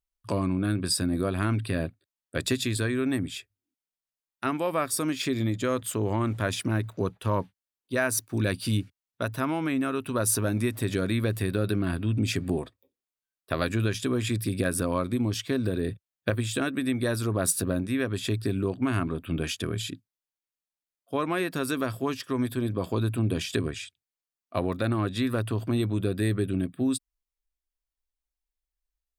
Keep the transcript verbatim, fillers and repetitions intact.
قانوناً به سنگال حمل کرد و چه چیزایی رو نمیشه. انواع و اقسام شیرینیجات، سوهان، پشمک، قطاب، گس، پولکی و تمام اینا رو تو بسته‌بندی تجاری و تعداد محدود میشه برد. توجه داشته باشید که گز آردی مشکل داره و پیشنهاد میدیم گز رو بسته‌بندی و به شکل لقمه همراهتون داشته باشید. خرمای تازه و خشک رو میتونید با خودتون داشته باشید. آوردن آجیل و تخمه بوداده بدون پوست